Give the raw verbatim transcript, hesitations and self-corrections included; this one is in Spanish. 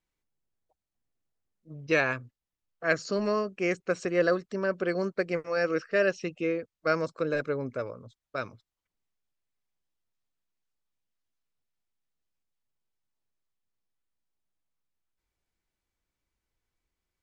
Ya, asumo que esta sería la última pregunta que me voy a arriesgar, así que vamos con la pregunta bonus. Vamos.